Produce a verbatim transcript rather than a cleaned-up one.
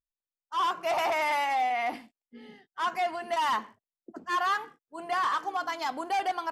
Oke. Oke, Bunda. Sekarang, Bunda, aku mau tanya. Bunda udah